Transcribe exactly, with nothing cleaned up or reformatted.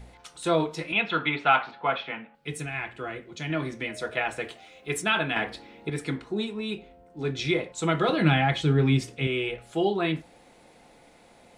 So to answer B-Sox's question, it's an act, right? Which I know he's being sarcastic. It's not an act. It is completely legit. So my brother and I actually released a full-length